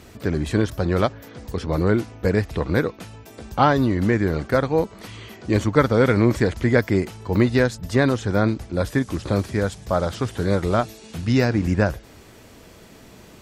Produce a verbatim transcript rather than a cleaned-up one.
Televisión Española, José Manuel Pérez Tornero. Año y medio en el cargo, y en su carta de renuncia explica que, comillas, ya no se dan las circunstancias para sostener la viabilidad.